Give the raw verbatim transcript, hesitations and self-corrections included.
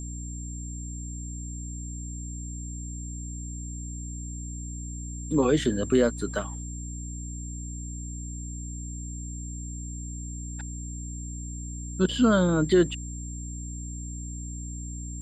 我会选择不要知道。不是啊，就